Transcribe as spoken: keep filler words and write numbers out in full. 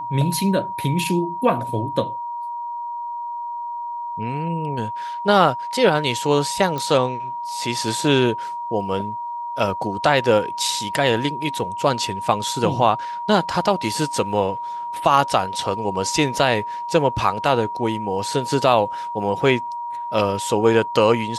明清的评书《冠侯》等。嗯，那既然你说相声其实是我们呃古代的乞丐的另一种赚钱方式的嗯。话，那它到底是怎么发展成我们现在这么庞大的规模，甚至到我们会呃所谓的德云